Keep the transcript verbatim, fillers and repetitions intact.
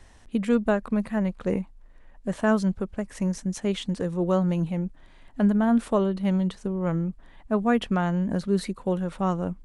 He drew back mechanically, a thousand perplexing sensations overwhelming him, and the man followed him into the room, a white man, as Lucy called her father.